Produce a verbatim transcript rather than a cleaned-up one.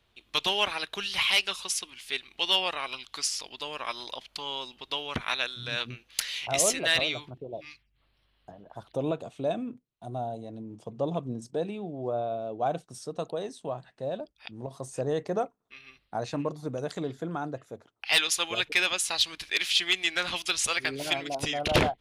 بدور على كل حاجة خاصة بالفيلم، بدور على القصة، بدور على الأبطال، بدور على ال- هقول لك هقول السيناريو. لك ما مم. تقلقش. يعني هختار لك افلام انا يعني مفضلها بالنسبه لي و... وعارف قصتها كويس، وهحكيها لك ملخص سريع كده مم. علشان برضو تبقى داخل الفيلم عندك فكره. حلو، اصل أنا بقولك كده بس عشان ما تتقرفش مني ان انا هفضل اسألك عن لا الفيلم لا لا كتير. لا لا